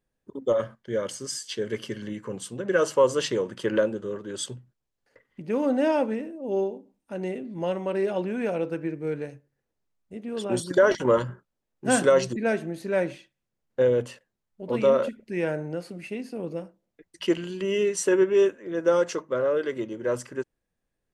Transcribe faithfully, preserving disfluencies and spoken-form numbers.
Bu da duyarsız çevre kirliliği konusunda. Biraz fazla şey oldu. Kirlendi, doğru diyorsun. Bir de o ne abi? O hani Marmara'yı alıyor ya arada bir böyle. Ne diyorlardı? Müsilaj mı? Heh, Müsilaj değil. müsilaj, müsilaj. Evet. O da O yeni da çıktı yani. Nasıl bir şeyse o da. kirliliği sebebi daha çok bana öyle geliyor. Biraz küresel